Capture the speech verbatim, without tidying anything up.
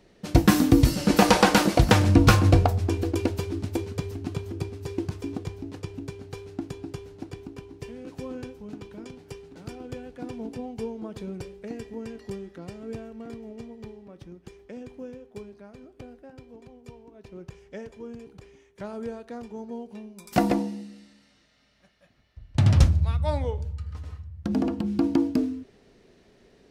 Macongo.